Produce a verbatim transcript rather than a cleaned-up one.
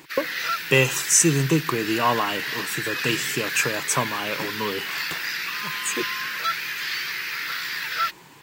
Beth sydd yn digwydd i olau wrth iddo deithio trwy atomau o nwy?